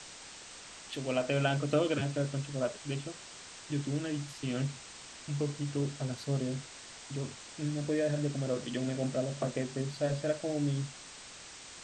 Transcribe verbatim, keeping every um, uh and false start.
chocolate blanco, todo lo que tenga que ver con chocolate. De hecho, yo tuve una adicción un poquito a las Oreos. Yo no podía dejar de comer Oreo. Yo me compraba los paquetes. O sea, ese era como mi,